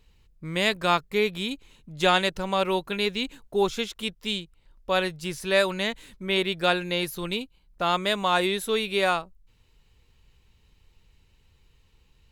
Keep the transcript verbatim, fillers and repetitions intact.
में गाह्कै गी जाने थमां रोकने दी कोशश कीती पर जिसलै उ'न्नै मेरी गल्ल नेईं सुनी तां में मायूस होई गेआ।